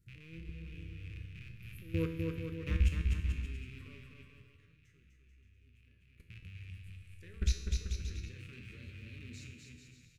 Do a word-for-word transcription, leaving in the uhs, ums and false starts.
for action. There are different